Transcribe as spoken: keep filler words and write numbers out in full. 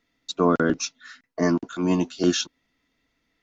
storage, and communication